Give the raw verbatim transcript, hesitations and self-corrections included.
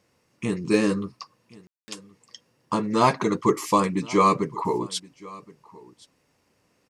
And then, I'm not going to put find a job in quotes.